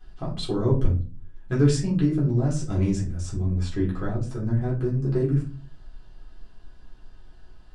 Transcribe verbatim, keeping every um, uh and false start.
Shops were open, and there seemed even less uneasiness among the street crowds than there had been the day before.